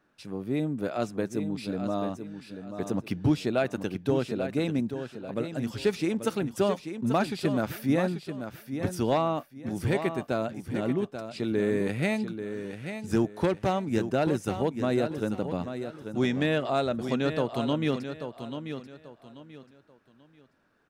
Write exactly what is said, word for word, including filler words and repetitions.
שבבים, ואז בעצם מושלמה, בעצם הכיבוש שלה, את הטריטוריה של הגיימינג, אבל אני חושב שאם צריך למצוא משהו שמאפיין בצורה מובהקת את ההתנהלות של הנג, זהו כל פעם ידע לזהות מה יהיה הטרנד הבא. הוא אומר על המכוניות האוטונומיות,